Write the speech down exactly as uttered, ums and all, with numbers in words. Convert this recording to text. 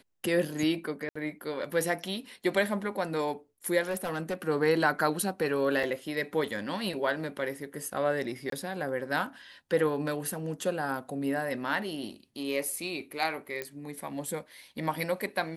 Qué rico, qué rico. Pues aquí, yo por ejemplo, cuando fui al restaurante probé la causa, pero la elegí de pollo, ¿no? Igual me pareció que estaba deliciosa, la verdad, pero me gusta mucho la comida de mar y, y es sí, claro que es muy famoso. Imagino que también